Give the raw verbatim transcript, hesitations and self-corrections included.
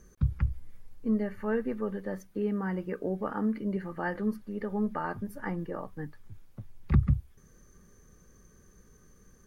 In der Folge wurde das ehemalige Oberamt in die Verwaltungsgliederung Badens eingeordnet.